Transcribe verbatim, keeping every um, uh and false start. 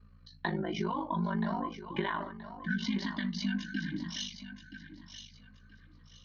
en major o menor grau, però sense tensions per grups.